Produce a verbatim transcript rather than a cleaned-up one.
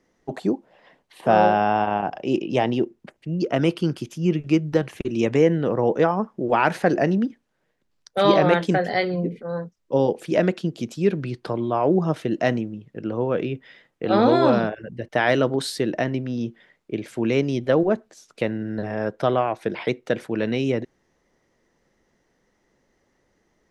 طوكيو. ف اه. يعني في اماكن كتير جدا في اليابان رائعة. وعارفة الانمي، في اه عارفة اماكن الانمي كتير. اه. اه في اماكن كتير بيطلعوها في الانمي، اللي هو ايه، اللي اه. هو ده تعالى بص الانمي الفلاني دوت كان آه، طلع في الحتة الفلانية